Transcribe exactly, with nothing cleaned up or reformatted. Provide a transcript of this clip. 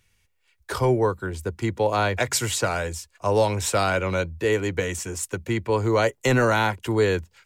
coworkers, the people I exercise alongside on a daily basis, the people who I interact with